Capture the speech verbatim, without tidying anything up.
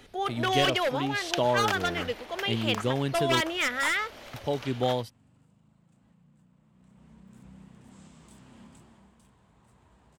กูดูอยู่เพราะวันกูเข้ามาตอนดึกๆกูก็ไม่เห็นตัวเนี่ยฮะ Pokeballs